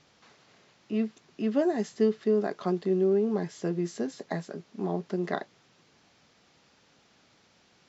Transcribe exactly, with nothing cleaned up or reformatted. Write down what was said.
if even I still feel like continuing my services as a mountain guide